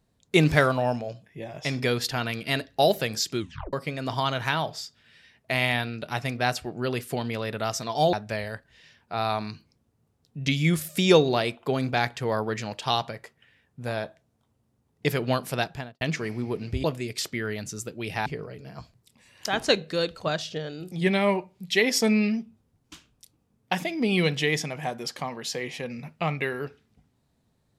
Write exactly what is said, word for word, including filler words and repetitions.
in paranormal yes. and ghost hunting and all things spooky, working in the haunted house. And I think that's what really formulated us and all that there. Um, do you feel like, going back to our original topic, that if it weren't for that penitentiary, we wouldn't be all of the experiences that we have here right now? That's a good question. You know, Jason, I think me, you, and Jason have had this conversation under